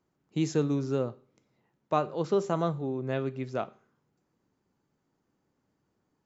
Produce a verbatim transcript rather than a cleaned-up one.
he's a loser but also someone who never gives up